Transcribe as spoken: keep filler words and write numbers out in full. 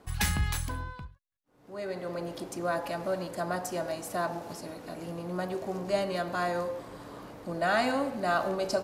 Wewe ndio mwenyekiti wake ambao ni kamati ya mahesabu kwa serikalini. Ni majukumu gani ambayo unayo na umechagua